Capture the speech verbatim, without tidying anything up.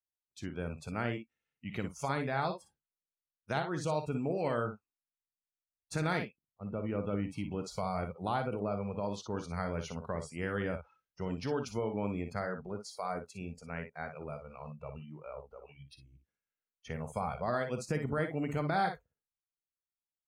to them tonight. You can find out that result and more tonight on W L W T Blitz five, live at eleven with all the scores and highlights from across the area. Join George Vogel and the entire Blitz five team tonight at eleven on W L W T Channel five. All right, let's take a break. When we come back,